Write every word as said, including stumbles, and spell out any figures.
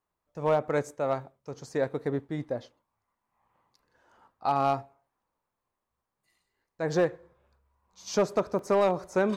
tvoja predstava, to, čo si ako keby pýtaš. A takže čo z tohto celého chcem?